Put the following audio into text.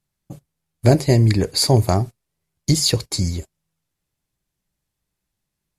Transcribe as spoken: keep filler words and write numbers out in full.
vingt et un mille cent vingt Is-sur-Tille